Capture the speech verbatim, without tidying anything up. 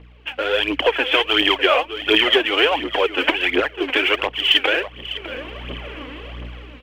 euh, une professeure de yoga, de yoga du rire, pour être plus exact, auquel je participais.